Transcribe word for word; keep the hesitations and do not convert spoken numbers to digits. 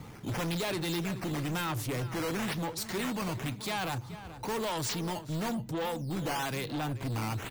I familiari delle vittime di mafia e terrorismo scrivono che Chiara Colosimo non può guidare l'antimafia.